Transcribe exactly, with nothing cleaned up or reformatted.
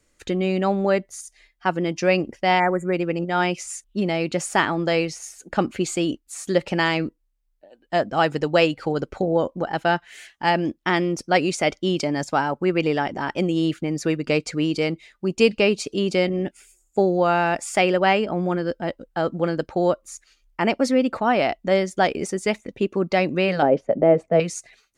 afternoon onwards, having a drink there was really, really nice. You know, just sat on those comfy seats, looking out at either the wake or the port, whatever. Um, and like you said, Eden as well. We really like that. In the evenings, we would go to Eden. We did go to Eden for sail away on one of the uh, uh, one of the ports, and it was really quiet. There's like, it's as if the people don't realise that there's those